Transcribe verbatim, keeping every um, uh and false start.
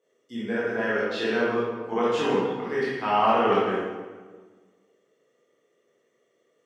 ഇന്ധനത്തിനായുള്ള ചെലവ് കുറച്ചുകൊണ്ട്, പ്രത്യേകിച്ച് കാറുകൾക്ക്